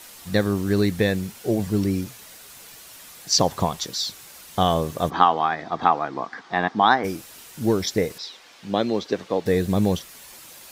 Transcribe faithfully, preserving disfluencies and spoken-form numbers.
never really been overly self-conscious of of how I of how I look. And my worst days, my most difficult days, my most